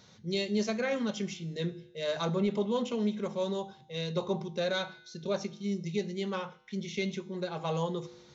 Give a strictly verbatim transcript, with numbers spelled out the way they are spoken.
Nie, nie zagrają na czymś innym e, albo nie podłączą mikrofonu e, do komputera w sytuacji, kiedy nie ma pięćdziesięciu kunde Avalonów,